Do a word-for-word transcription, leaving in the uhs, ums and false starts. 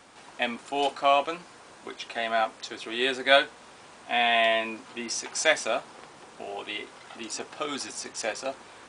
M four carbon, which came out two or three years ago, and the successor, or the, the supposed successor,